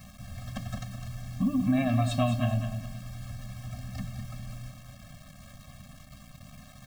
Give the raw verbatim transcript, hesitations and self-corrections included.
Ooh, man, that smells bad.